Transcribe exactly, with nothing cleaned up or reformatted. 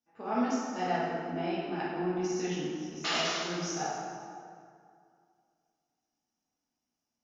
Promised that I would make my own decisions, he says to himself.